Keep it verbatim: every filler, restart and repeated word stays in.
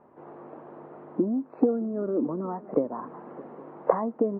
認知症による物忘れは体験